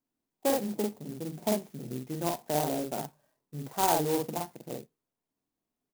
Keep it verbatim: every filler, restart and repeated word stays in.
Certain systems intentionally do not fail over entirely automatically.